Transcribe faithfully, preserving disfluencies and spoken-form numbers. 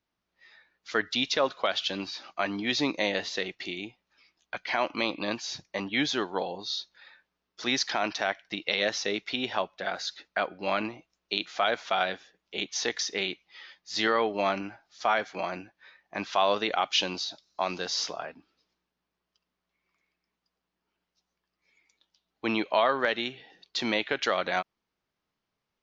For detailed questions on using A S A P, account maintenance, and user roles, please contact the A S A P Help Desk at one eight five five, eight six eight, zero one five one and follow the options on this slide. When you are ready to make a drawdown,